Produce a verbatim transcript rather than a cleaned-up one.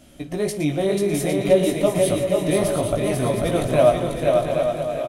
Tres niveles en calle Thompson, tres compañías de bomberos trabajan.